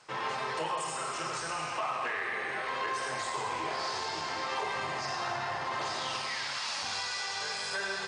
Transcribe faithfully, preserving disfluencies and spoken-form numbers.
Todas sus canciones serán parte de esta historia.